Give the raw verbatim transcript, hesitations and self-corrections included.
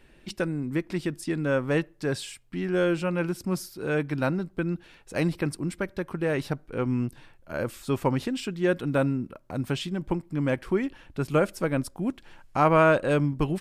ich dann wirklich jetzt hier in der Welt des Spielejournalismus äh, gelandet bin, ist eigentlich ganz unspektakulär. Ich habe ähm, so vor mich hin studiert und dann an verschiedenen Punkten gemerkt, hui, das läuft zwar ganz gut, aber ähm, beruflich